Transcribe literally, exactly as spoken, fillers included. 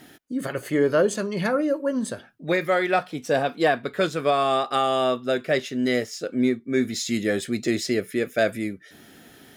You've had a few of those, haven't you, Harry, at Windsor? We're very lucky to have, yeah, because of our, our location near movie studios, we do see a few, fair few